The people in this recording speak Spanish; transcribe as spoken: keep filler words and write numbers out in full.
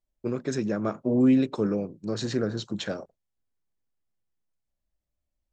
uno que se llama Will Colón. No sé si lo has escuchado.